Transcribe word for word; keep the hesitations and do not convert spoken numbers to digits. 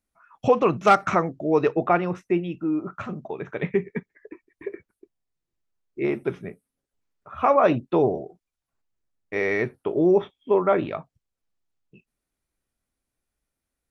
本当のザ観光でお金を捨てに行く観光ですかね。えーっとですね、ハワイと、えーっと、オーストラリア